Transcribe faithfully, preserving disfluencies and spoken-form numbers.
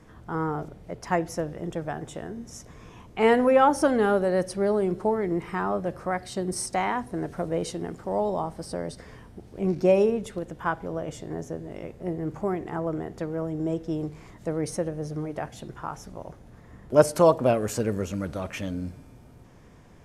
uh, types of interventions. And we also know that it's really important how the corrections staff and the probation and parole officers engage with the population as an, an important element to really making the recidivism reduction possible. Let's talk about recidivism reduction